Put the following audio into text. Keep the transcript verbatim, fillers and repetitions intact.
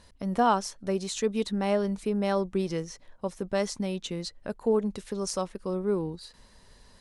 and thus they distribute male and female breeders of the best natures according to philosophical rules.